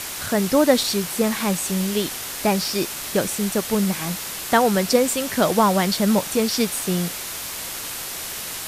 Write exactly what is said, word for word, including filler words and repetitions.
很多的时间和心力，但是有心就不难。当我们真心渴望完成某件事情，